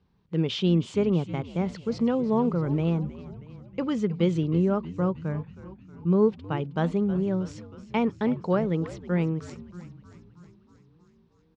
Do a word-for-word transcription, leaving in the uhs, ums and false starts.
The machine sitting at that desk was no longer a man. It was a busy New York broker, moved by buzzing wheels and uncoiling springs.